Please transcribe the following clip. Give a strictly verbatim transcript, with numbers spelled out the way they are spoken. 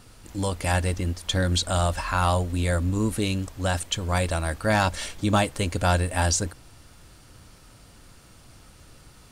look at it in terms of how we are moving left to right on our graph, you might think about it as the